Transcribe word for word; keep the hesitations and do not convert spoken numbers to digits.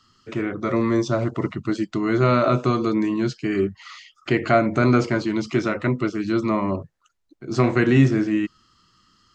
querer dar un mensaje, porque pues si tú ves a, a todos los niños que, que cantan las canciones que sacan, pues ellos no son felices